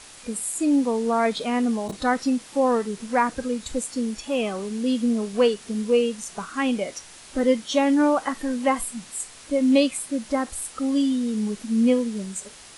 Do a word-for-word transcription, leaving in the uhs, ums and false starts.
The single large animal darting forward with rapidly twisting tail and leaving a wake and waves behind it, but a general effervescence that makes the depths gleam with millions of